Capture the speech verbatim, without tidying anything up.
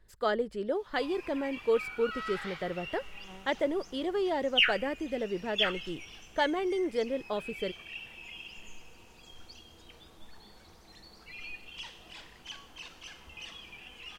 కాలేజీలో higher command course పూర్తి చేసిన తర్వాత, అతను ఇరవై ఆరవ పదాతిదళ విభాగానికి కమాండింగ్ జనరల్ ఆఫీసర్.